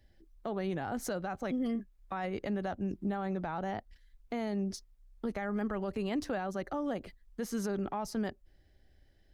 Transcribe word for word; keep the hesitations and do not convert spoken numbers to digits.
Elena. So that's like mm-hmm. I ended up knowing about it. And like I remember looking into it, I was like, oh, like this is an awesome